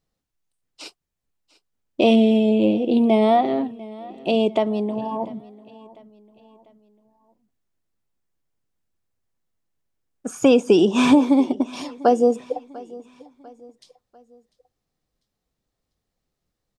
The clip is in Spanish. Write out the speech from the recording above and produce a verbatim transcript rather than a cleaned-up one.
Eh, y nada, eh, también hubo, sí, sí, pues es que